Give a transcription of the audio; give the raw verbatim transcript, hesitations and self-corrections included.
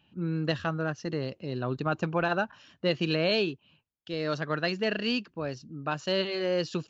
dejando la serie en la última temporada, de decirle, hey, que os acordáis de Rick, pues va a ser su